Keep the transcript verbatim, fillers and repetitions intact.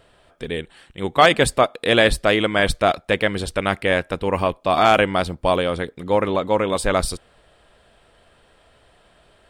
Niin, niin kuin kaikesta eleistä, ilmeistä, tekemisestä näkee, että turhauttaa äärimmäisen paljon se gorilla, gorilla selässä.